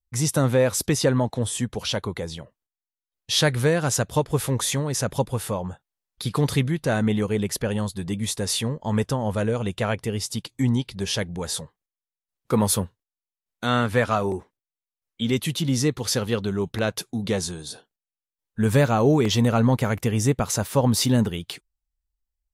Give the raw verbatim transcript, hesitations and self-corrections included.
existe un verre spécialement conçu pour chaque occasion. Chaque verre a sa propre fonction et sa propre forme, qui contribuent à améliorer l'expérience de dégustation en mettant en valeur les caractéristiques uniques de chaque boisson. Commençons. Un verre à eau. Il est utilisé pour servir de l'eau plate ou gazeuse. Le verre à eau est généralement caractérisé par sa forme cylindrique